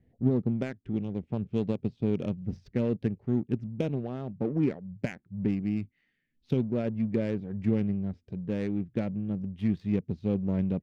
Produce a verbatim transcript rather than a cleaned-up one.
Welcome back to another fun-filled episode of The Skeleton Crew. It's been a while, but we are back, baby. So glad you guys are joining us today. We've got another juicy episode lined up